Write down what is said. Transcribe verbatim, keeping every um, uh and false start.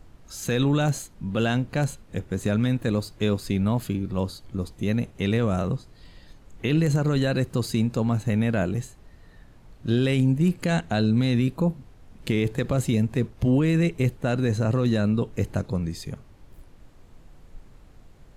células blancas, especialmente los eosinófilos, los tiene elevados, el desarrollar estos síntomas generales le indica al médico que este paciente puede estar desarrollando esta condición.